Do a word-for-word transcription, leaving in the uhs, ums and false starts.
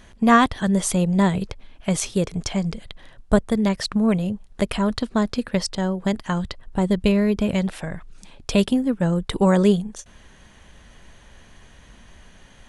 not on the same night as he had intended, but the next morning the Count of Monte Cristo went out by the Barrière d'Enfer, taking the road to Orleans.